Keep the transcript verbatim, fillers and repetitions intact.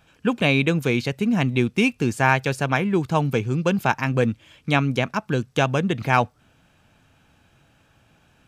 Lúc này, đơn vị sẽ tiến hành điều tiết từ xa cho xe máy lưu thông về hướng bến phà An Bình nhằm giảm áp lực cho bến Đình Khao.